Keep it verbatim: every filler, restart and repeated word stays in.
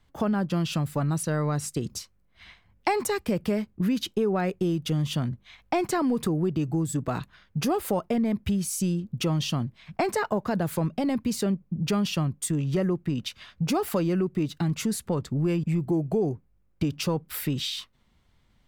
corner junction for Nasarawa State. Enter keke, reach A Y A junction. Enter motor wey dey go Zuba. Drop for N N P C junction. Enter Okada from N N P C junction to Yellow Page. Drop for Yellow Page and choose spot where you go go dey chop fish.